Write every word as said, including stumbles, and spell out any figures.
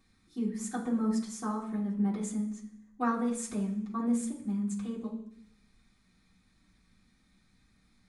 use of the most sovereign of medicines, while they stand on the sick man's table.